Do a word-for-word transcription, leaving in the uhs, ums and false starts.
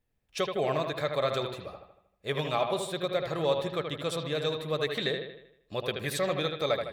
ଚକୁ ଅଣଦେଖା କରାଯାଉଥିବା ଏବଂ ଆବଶ୍ୟକତାଠାରୁ ଅଧିକ ଟିକସ ଦିଆଯାଉଥିବା ଦେଖିଲେ ମୋତେ ଭୀଷଣ ବିରକ୍ତ ଲାଗେ।